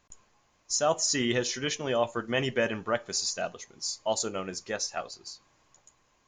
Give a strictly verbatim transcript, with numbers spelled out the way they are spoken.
Southsea has traditionally offered many bed and breakfast establishments, also known as guest houses.